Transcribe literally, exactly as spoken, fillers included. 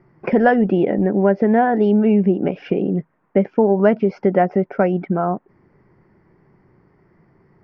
Collodion was an early movie machine, before registered as a trademark.